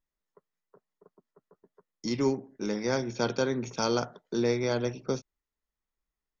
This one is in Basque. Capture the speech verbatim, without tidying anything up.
Hiru, legea gizartearen gizalegearekiko zerikusia du.